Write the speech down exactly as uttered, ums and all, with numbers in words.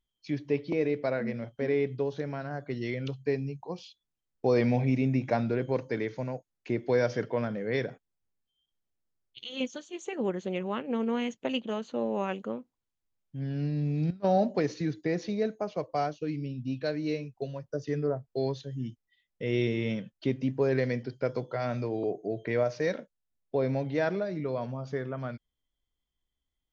Si usted quiere, para que no espere dos semanas a que lleguen los técnicos, podemos ir indicándole por teléfono qué puede hacer con la nevera. Y eso sí es seguro, señor Juan, no, no es peligroso o algo. Mm, no, pues si usted sigue el paso a paso y me indica bien cómo está haciendo las cosas y eh, qué tipo de elemento está tocando o, o qué va a hacer, podemos guiarla y lo vamos a hacer la manera.